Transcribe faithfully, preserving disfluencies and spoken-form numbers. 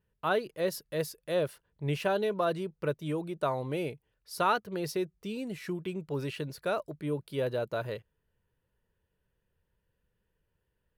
ISSF निशानेबाजी प्रतियोगिताओं में सात में से तीन शूटिंग पोज़ीशंस का उपयोग किया जाता है।